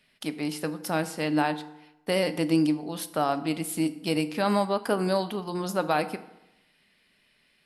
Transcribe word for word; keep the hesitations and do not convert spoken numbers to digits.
gibi işte bu tarz şeyler de dediğin gibi usta birisi gerekiyor ama bakalım yolculuğumuzda belki